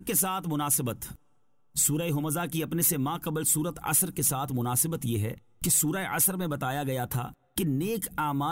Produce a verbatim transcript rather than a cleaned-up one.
के साथ मुनासिबत। सूरह हुमज़ा की अपने से माँ कबल सूरत असर के साथ मुनासिबत यह है कि सूरह असर में बताया गया था कि नेक आमाल